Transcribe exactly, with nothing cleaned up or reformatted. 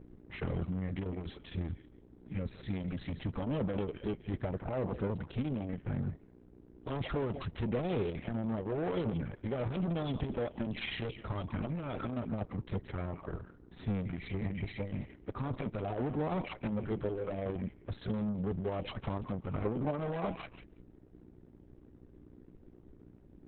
shows. My idea was to, you know, see N B C two point oh, but it, it, it got acquired before it became anything. Fast forward to today, and I'm like, well, wait a minute. You got one hundred million people and shit content. I'm not, I'm not knocking TikTok or C N B C. I'm just saying the content that I would watch and the people that I assume would watch the content that I would want to watch.